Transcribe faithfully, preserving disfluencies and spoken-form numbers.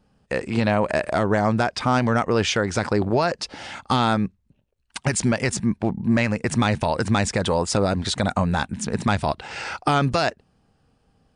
you know, around that time. We're not really sure exactly what. Um, It's it's mainly it's my fault. It's my schedule, so I'm just going to own that. It's it's my fault. Um, but